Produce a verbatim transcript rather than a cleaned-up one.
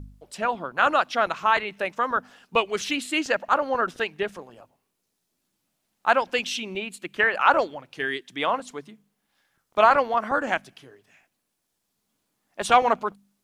tell her. Now, I'm not trying to hide anything from her, but when she sees that, I don't want her to think differently of them. I don't think she needs to carry it. I don't want to carry it, to be honest with you. But I don't want her to have to carry that. And so I want to protect